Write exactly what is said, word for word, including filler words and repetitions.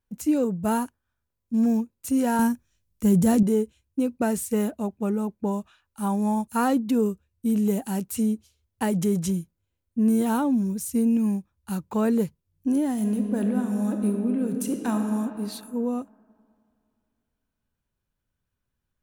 tí ò bá mu tí a tẹ̀ jáde nípasẹ̀ ọ̀pọ̀lọpọ̀ àwọn àjọ ilẹ̀ àti àjèjì ni a mú sínú àkọọ́lẹ̀, ní àìní pẹ̀lú àwọn ìwúlò tí àwọn ìṣòwò